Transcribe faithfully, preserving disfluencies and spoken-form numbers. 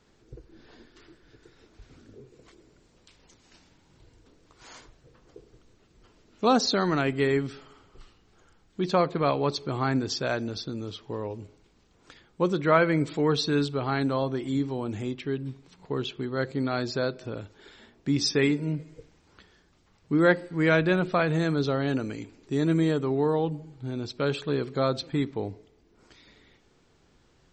The last sermon I gave, we talked about what's behind the sadness in this world. What the driving force is behind all the evil and hatred. Of course, we recognize that to be Satan. We rec- we identified him as our enemy, the enemy of the world and especially of God's people.